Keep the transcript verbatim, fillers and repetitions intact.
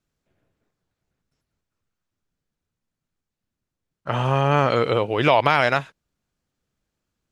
อ่าเออเออโหยหล่อมากเลยนะ